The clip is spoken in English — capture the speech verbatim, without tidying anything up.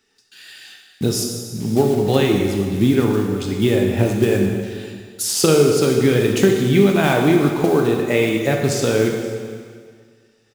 This World Ablaze with Vito Rivers again has been so, so good. And Tricky, you and I, we recorded a episode